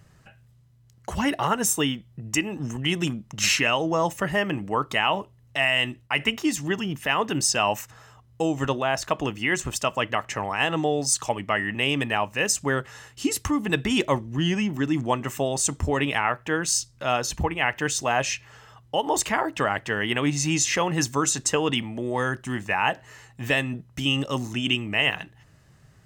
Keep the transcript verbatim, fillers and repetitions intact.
quite honestly didn't really gel well for him and work out. And I think he's really found himself over the last couple of years with stuff like Nocturnal Animals, Call Me By Your Name, and now this, where he's proven to be a really, really wonderful supporting actors, uh, supporting actor slash almost character actor. You know, he's he's shown his versatility more through that than being a leading man.